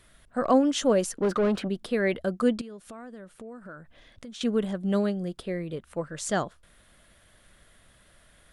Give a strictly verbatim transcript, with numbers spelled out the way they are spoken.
Her own choice was going to be carried a good deal farther for her than she would have knowingly carried it for herself.